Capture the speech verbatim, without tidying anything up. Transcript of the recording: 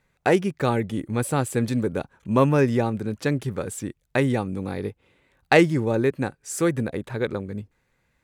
ꯑꯩꯒꯤ ꯀꯥꯔꯒꯤ ꯃꯁꯥ ꯁꯦꯝꯖꯤꯟꯕꯗ ꯃꯃꯜ ꯌꯥꯝꯗꯅ ꯆꯪꯈꯤꯕ ꯑꯁꯤ ꯑꯩ ꯌꯥꯝ ꯅꯨꯡꯉꯥꯏꯔꯦ꯫ ꯑꯩꯒꯤ ꯋꯥꯂꯦꯠꯅ ꯁꯣꯏꯗꯅ ꯑꯩ ꯊꯥꯒꯠꯂꯝꯒꯅꯤ꯫